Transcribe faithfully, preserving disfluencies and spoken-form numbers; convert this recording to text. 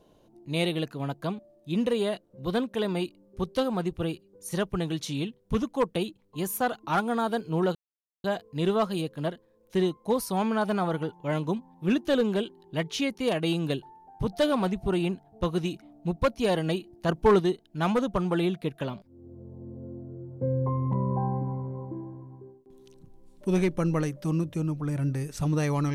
நேயர்களுக்கு வணக்கம். இன்றைய புதன்கிழமை புத்தக மதிப்புரை சிறப்பு நிகழ்ச்சியில் புதுக்கோட்டை எஸ் ஆர் அரங்கநாதன் நூலக நிர்வாக இயக்குனர் திரு கோ சுவாமிநாதன் அவர்கள் வழங்கும் விழுத்தலுங்கள் லட்சியத்தை அடையுங்கள் புத்தக மதிப்புரையின் பகுதி முப்பத்தி ஆறினை தற்பொழுது நமது பண்பலையில் கேட்கலாம். புதுகை பண்பலை தொண்ணூற்றி ஒன்று புள்ளி ரெண்டு சமுதாய வானொலி